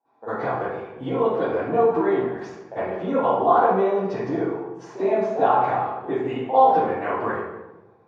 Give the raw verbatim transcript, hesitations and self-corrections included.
Company. You look for the no-brainers, and if you have a lot of mailing to do, Stamps dot com is the ultimate no-brainer.